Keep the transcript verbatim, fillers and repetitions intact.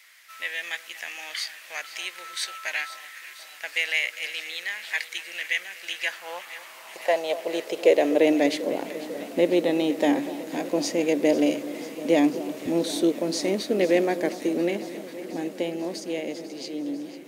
Nebema aqui estamos o ativo uso para tabela elimina artigo nebema liga ho kita nia politika da merenda escolar. Nebe da nita consegue bele diang musu consenso nebema artigo ne mantém os e S D G.